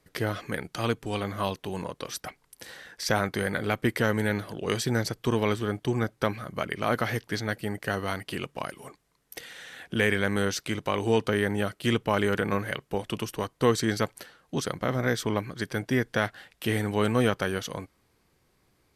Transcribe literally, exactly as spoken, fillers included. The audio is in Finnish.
mentaalipuolen haltuunotosta. Sääntöjen läpikäyminen luo jo sinänsä turvallisuuden tunnetta välillä aika hektisenäkin käyvään kilpailuun. Leirillä myös kilpailuhuoltajien ja kilpailijoiden on helppo tutustua toisiinsa. Usean päivän reissulla sitten tietää, kehen voi nojata, jos on